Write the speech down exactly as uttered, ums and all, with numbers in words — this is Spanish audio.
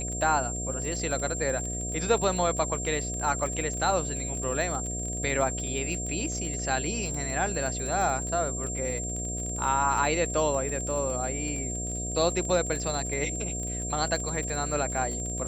conectada, por así decirlo, la carretera, y tú te puedes mover para cualquier a cualquier estado sin ningún problema. Pero aquí es difícil salir en general de la ciudad, ¿sabes? Porque ah, hay de todo, hay de todo, hay todo tipo de personas que van a estar congestionando la calle, por